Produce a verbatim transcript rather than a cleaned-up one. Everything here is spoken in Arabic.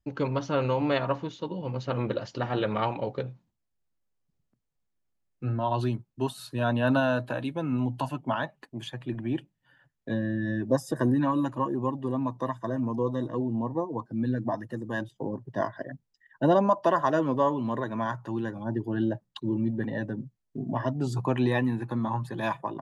ممكن مثلا إن هم يعرفوا يصطادوها مثلا بالأسلحة اللي معاهم أو كده. ما عظيم. بص يعني انا تقريبا متفق معاك بشكل كبير. أه بس خليني اقول لك رايي برضو لما اتطرح عليا الموضوع ده لاول مره، واكمل لك بعد كده بقى الحوار بتاعها يعني. انا لما اتطرح عليا الموضوع اول مره، يا جماعه الطويله، يا جماعه دي غوريلا دول مية بني ادم، ومحدش ذكر لي يعني اذا كان معاهم سلاح ولا